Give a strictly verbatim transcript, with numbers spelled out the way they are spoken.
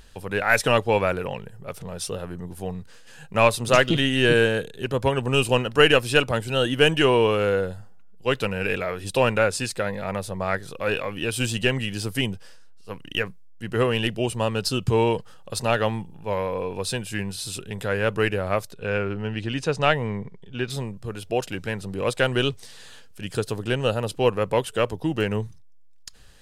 Og for det, ej, jeg skal nok prøve at være lidt ordentlig, i hvert fald når jeg sidder her ved mikrofonen. Nå, som sagt, lige øh, et par punkter på nyhedsrunden. Brady officielt pensioneret. I vendte jo øh, rygterne, eller historien der sidste gang, Anders og Markus, og, og jeg synes, I gennemgik det så fint. Så jeg, vi behøver egentlig ikke bruge så meget mere tid på at snakke om, hvor, hvor sindssygt en karriere Brady har haft. Uh, men vi kan lige tage snakken lidt sådan på det sportslige plan, som vi også gerne vil. Fordi Christopher Glenved, han har spurgt, hvad boks gør på Q B nu.